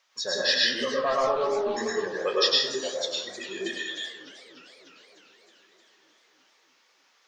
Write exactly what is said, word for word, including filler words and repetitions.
Seine Schwiegervater wurde für den deutschen Befreiungskrieg getötet.